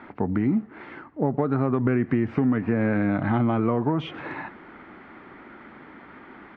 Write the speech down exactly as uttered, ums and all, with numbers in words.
εκπομπή, οπότε θα τον περιποιηθούμε και αναλόγως.